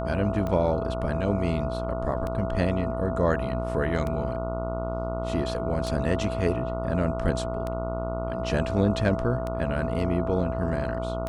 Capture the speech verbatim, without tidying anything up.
Madame Duval is by no means a proper companion or guardian for a young woman. She is at once uneducated and unprincipled, ungentle in temper and unamiable in her manners.